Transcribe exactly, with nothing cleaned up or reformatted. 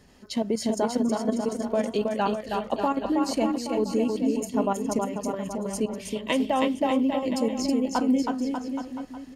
छब्बीस हजार पर एक लाख अपार्टमेंट शहर को देख के हवाई जहाज से एंड टाउन टाउन एजेंसी ने अपने